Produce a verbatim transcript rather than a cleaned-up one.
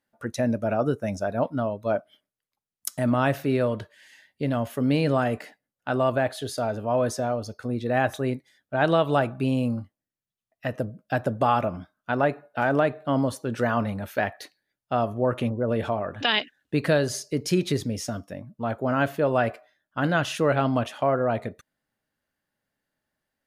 pretend about other things I don't know. But in my field, you know, for me, like, I love exercise. I've always said I was a collegiate athlete, but I love like being at the at the bottom. I like I like almost the drowning effect of working really hard. Right. Because it teaches me something. Like when I feel like I'm not sure how much harder I could